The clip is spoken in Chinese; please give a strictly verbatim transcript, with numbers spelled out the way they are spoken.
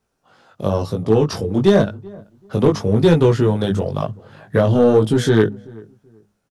呃，很多宠物店，很多宠物店都是用那种的。然后就是